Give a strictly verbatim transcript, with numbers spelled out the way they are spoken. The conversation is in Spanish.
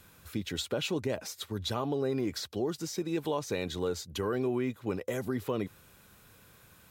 Features special guests where John Mulaney explores the city of Los Angeles during a week when every funny